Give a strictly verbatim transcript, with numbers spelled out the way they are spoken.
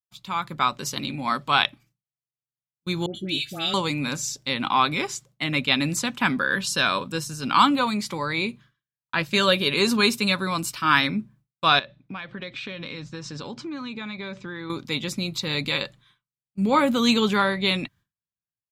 to talk about this anymore, but we will be following this in August and again in September. So this is an ongoing story. I feel like it is wasting everyone's time, but my prediction is this is ultimately going to go through. They just need to get more of the legal jargon